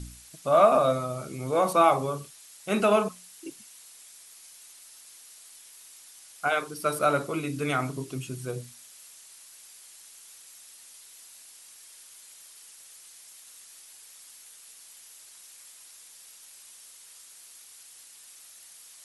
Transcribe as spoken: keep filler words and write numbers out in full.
اه الموضوع صعب برضه. انت برضه. انا بس اسالك، قول لي الدنيا عندكم بتمشي ازاي؟